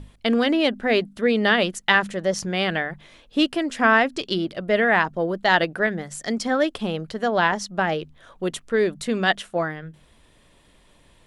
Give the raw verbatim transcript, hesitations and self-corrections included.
And when he had prayed three nights after this manner, he contrived to eat a bitter apple without a grimace until he came to the last bite, which proved too much for him.